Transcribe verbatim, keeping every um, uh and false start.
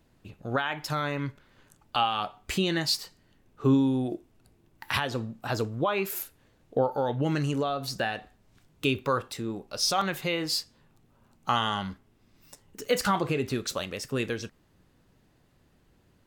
ragtime uh, pianist who has a has a wife or, or a woman he loves that gave birth to a son of his. Um, it's complicated to explain, basically. There's a